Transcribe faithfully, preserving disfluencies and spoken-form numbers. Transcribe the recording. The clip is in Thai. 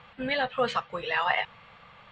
มันไม่รับโทรศัพท์กูอีกแล้วอะแอม